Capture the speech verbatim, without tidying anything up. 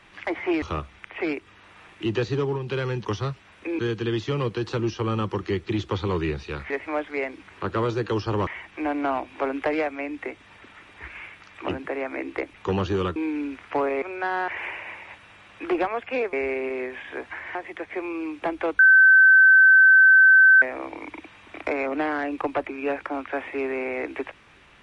Sí, ja. sí. ¿Y te has ido voluntariamente cosa de televisión o te echa Luis Solana porque crispas a la audiencia? Si decimos bien. ¿Acabas de causar baja? No, no, voluntariamente. Voluntariamente. ¿Cómo ha sido la...? Pues una... Digamos que es una situación tanto... Eh, una incompatibilidad con otra serie de... de